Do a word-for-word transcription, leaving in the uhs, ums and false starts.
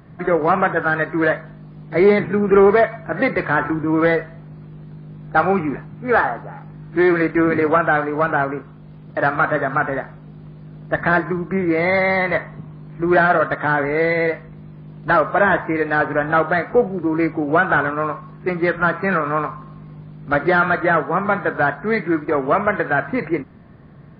ပြီးတော့ဝါမတ္တသားနဲ့တူလိုက်အရင်လှူသလိုပဲအသစ်တစ်ခါလှူသလိုပဲတမိုးယူလာကြည့်ပါရဲ့ကြာတွေးလေတွေးလေဝမ်းသာလေဝမ်းသာလေအဲ့ဒါမှတ်ထားကြမှတ်ထားကြတခါလှူပြီးရဲ့တဲ့လှူရတော့တခါပဲတဲ့နောက်ပရစေရနာဆိုတော့နောက်ပိုင်းကိုကုသိုလ်လေးကိုဝမ်းသာလုံးလုံးစင်ကြယ်သနာရှင်းလုံးလုံးမကြမကြဝမ်းပတ္တတာတွေးတွေးပြီးတော့ဝမ်းပတ္တတာဖြစ်ဖြစ်